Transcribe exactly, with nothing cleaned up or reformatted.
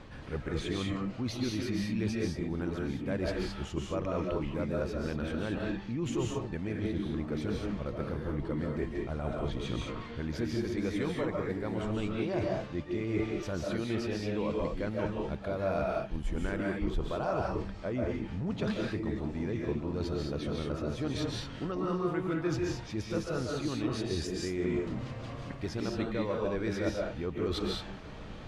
Represión, juicio de civiles en tribunales militares, usurpar la autoridad de la Asamblea Nacional y uso de medios de comunicación para atacar públicamente a la oposición. Realicé esta investigación para que tengamos una idea de qué sanciones se han ido aplicando a cada funcionario por separado. Hay mucha gente confundida y con dudas en relación a las sanciones. Una duda muy frecuente es si estas sanciones este, que se han aplicado a PDVSA y otros